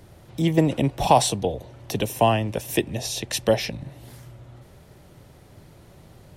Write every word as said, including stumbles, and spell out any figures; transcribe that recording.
even impossible to define the fitness expression.